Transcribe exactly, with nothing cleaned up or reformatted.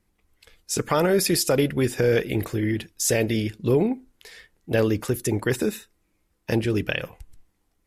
Sopranos who studied with her include Sandy Leung, Natalie Clifton Griffith, and Julie Bale.